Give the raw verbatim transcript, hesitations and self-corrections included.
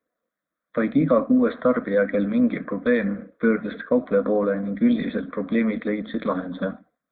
Vaid iga kuues tarbija, kel mingi probleem, pöördus kaupleja poole ning üldised probleemid leidsid lahenduse.